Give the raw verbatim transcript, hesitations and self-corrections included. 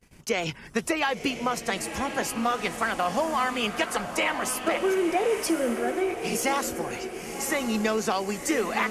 Day. The day I beat Mustang's pompous mug in front of the whole army and get some damn respect. But we're indebted to him, brother. He's asked for it, saying he knows all we do.